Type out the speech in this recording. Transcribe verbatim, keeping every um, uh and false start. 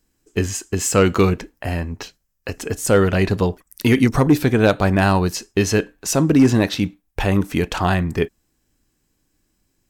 is is so good, and it's it's so relatable. You you probably figured it out by now. Is is that somebody isn't actually paying for your time. That